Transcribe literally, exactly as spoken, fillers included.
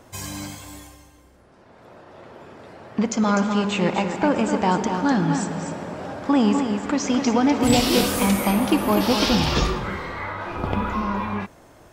The Tomorrow Future Expo is about to close. Please proceed to one of the exits and thank you for visiting.